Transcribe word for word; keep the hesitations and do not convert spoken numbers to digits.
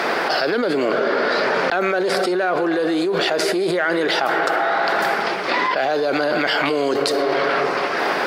هذا مذموم. أما الاختلاف الذي يبحث فيه عن الحق فهذا محمود.